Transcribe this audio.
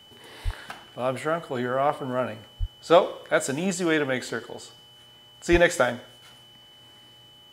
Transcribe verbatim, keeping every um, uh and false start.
Bob's your uncle, you're off and running. So that's an easy way to make circles. See you next time.